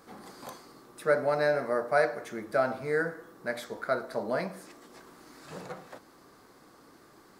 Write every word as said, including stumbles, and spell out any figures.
Thread one end of our pipe, which we've done here. Next we'll cut it to length.